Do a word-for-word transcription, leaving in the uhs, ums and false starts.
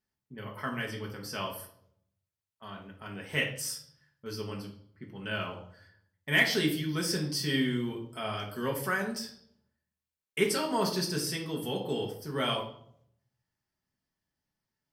you know, harmonizing with himself on on the hits. Those are the ones that people know. And actually, if you listen to uh, Girlfriend, it's almost just a single vocal throughout